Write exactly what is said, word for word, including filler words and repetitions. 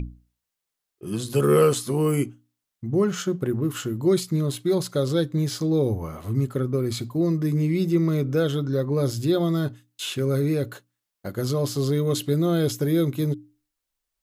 «Здравствуй!» Больше прибывший гость не успел сказать ни слова. В микродоли секунды, невидимый даже для глаз демона, человек оказался за его спиной, острием кинжала